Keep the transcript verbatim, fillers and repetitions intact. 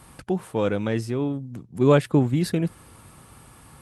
por fora, mas eu, eu acho que eu vi isso aí no